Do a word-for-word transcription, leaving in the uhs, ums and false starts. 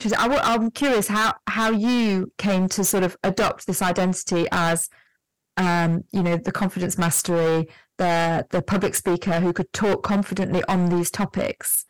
I'm curious how, how you came to sort of adopt this identity as, um, you know, the confidence mastery, the the public speaker who could talk confidently on these topics.